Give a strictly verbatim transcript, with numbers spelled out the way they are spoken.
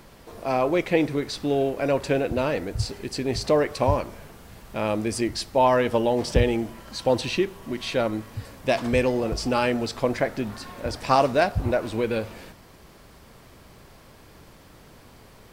Uh, we're keen to explore an alternate name. It's, it's an historic time. Um, there's the expiry of a long-standing sponsorship, which um, that medal and its name was contracted as part of that, and that was where the